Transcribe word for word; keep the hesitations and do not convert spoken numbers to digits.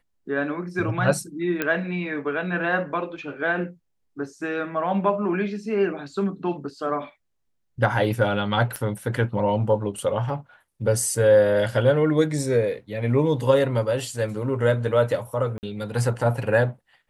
يعني ويجز رومانسي حاسس. بيغني وبيغني راب برضه شغال. بس مروان بابلو وليجيسي اللي بحسهم التوب الصراحة. ده حقيقي فعلا، انا معاك في فكره مروان بابلو بصراحه. بس آه، خلينا نقول ويجز، آه، يعني لونه اتغير، ما بقاش زي ما بيقولوا الراب دلوقتي، او خرج من المدرسه بتاعه الراب.